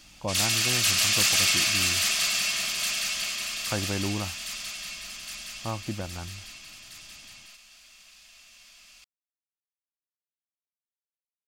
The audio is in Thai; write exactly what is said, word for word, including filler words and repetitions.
ก่อนหน้านี้ก็ยังเห็นทำตัวปกติดีใครจะไปรู้ล่ะว่าคิดแบบนั้น